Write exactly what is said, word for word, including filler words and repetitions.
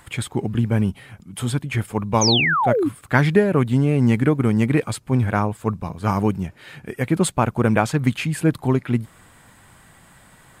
v Česku oblíbený. Co se týče fotbalu, tak v každé rodině je někdo, kdo někdy aspoň hrál fotbal závodně. Jak je to s parkourem? Dá se vyčíslit, kolik lidí